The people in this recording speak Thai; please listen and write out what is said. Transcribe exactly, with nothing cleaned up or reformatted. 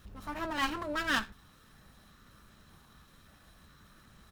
แล้วเขาทำอะไรให้มึงบ้างอะ